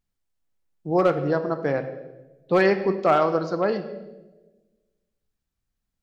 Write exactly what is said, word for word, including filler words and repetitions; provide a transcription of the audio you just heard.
वो रख दिया अपना पैर। तो एक कुत्ता आया उधर से भाई,